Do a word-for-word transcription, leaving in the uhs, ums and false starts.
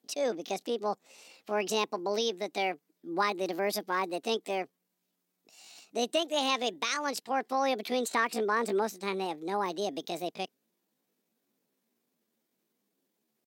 too, because people, for example, believe that they're widely diversified. They think they're They think they have a balanced portfolio between stocks and bonds, and most of the time they have no idea because they pick